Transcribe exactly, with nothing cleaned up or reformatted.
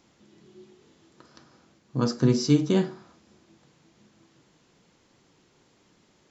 воскресите